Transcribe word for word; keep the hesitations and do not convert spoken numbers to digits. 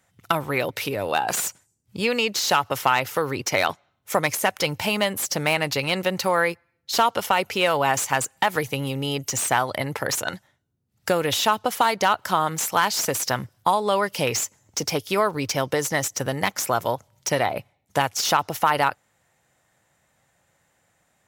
a real P O S. You need Shopify for retail. From accepting payments to managing inventory, Shopify P O S has everything you need to sell in person. Go to shopify.com slash system, all lowercase, to take your retail business to the next level today. That's Shopify dot com.